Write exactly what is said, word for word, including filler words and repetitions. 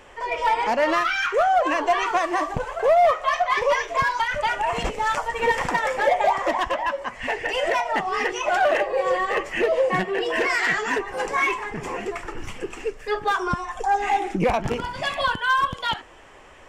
Ara na. Woo! Nadali pa na. Woo! Grabe.